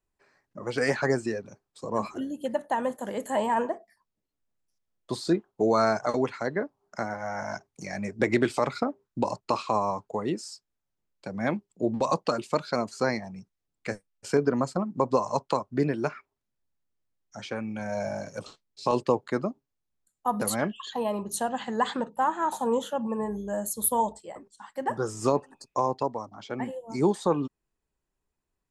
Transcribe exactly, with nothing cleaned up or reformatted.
ما فيهاش اي حاجه زياده طب بصراحه قول يعني. لي كده بتعمل طريقتها ايه عندك؟ بصي، هو اول حاجه آه يعني بجيب الفرخه بقطعها كويس، تمام، وبقطع الفرخه نفسها يعني كصدر مثلا، ببدا اقطع بين اللحم عشان آه الخلطه وكده. اه تمام، بتشرحها، يعني بتشرح اللحم بتاعها عشان يشرب من الصوصات، يعني صح كده؟ بالظبط، اه طبعا عشان ايوه. يوصل